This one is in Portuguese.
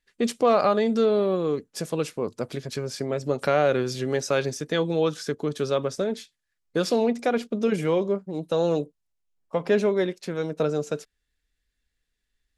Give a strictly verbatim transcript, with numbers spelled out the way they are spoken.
E, tipo, a- além do. Você falou, tipo, aplicativos assim, mais bancários, de mensagem, você tem algum outro que você curte usar bastante? Eu sou muito cara, tipo, do jogo, então qualquer jogo ali que tiver me trazendo satisfação.